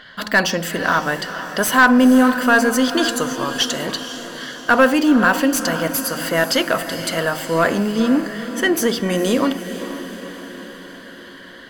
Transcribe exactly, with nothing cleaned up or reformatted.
Macht ganz schön viel Arbeit. Das haben Minnie und Quassel sich nicht so vorgestellt. Aber wie die Muffins da jetzt so fertig auf dem Teller vor ihnen liegen, sind sich Minnie und